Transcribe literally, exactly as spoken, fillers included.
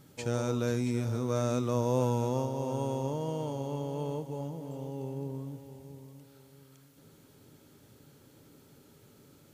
عليه ولا